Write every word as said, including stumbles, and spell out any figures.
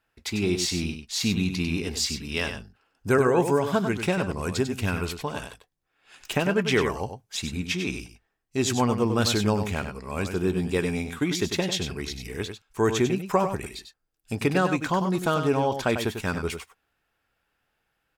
T H C, C B D, and C B N. There are over one hundred cannabinoids in the cannabis plant. Cannabigerol, C B G, is one of the lesser-known cannabinoids that have been getting increased attention in recent years for its unique properties and can now be commonly found in all types of cannabis.